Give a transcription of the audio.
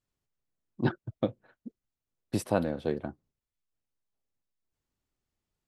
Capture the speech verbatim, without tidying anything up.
비슷하네요, 저희랑.